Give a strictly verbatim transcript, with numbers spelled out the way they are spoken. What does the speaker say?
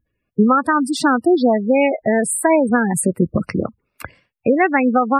Il m'a entendu chanter, j'avais euh, seize ans à cette époque-là. Et là, ben, il va voir